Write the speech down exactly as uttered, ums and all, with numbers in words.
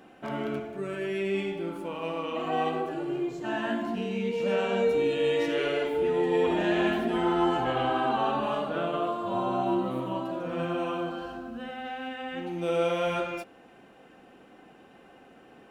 And pray the Father, and he shall teach you and you about all that